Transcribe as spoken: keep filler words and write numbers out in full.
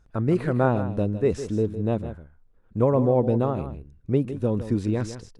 A meeker man than this lived never, nor a more benign, meek though enthusiastic.